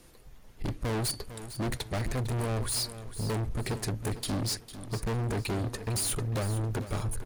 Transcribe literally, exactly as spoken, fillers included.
He paused, looked back at the horse, then pocketed the keys, opened the gate and strode down the path.